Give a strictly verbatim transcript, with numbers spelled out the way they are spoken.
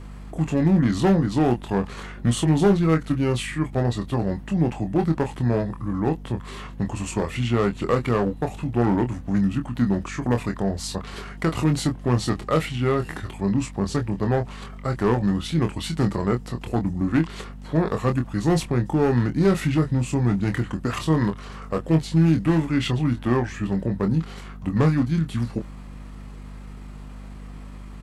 Écoutons-nous les uns les autres. Nous sommes en direct bien sûr pendant cette heure dans tout notre beau département, le Lot. Donc que ce soit à Figeac, à Cahors ou partout dans le Lot, vous pouvez nous écouter donc sur la fréquence quatre-vingt-dix-sept point sept à Figeac, quatre-vingt-douze point cinq notamment à Cahors, mais aussi notre site internet w w w point radio présence point com. Et à Figeac, nous sommes bien quelques personnes à continuer d'œuvrer, chers auditeurs. Je suis en compagnie de Marie-Odile qui vous propose